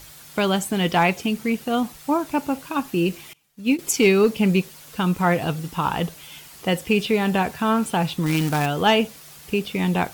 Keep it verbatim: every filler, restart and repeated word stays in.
For less than a dive tank refill or a cup of coffee, you too can become part of the pod. That's patreon.com slash marinebiolife, patreon.com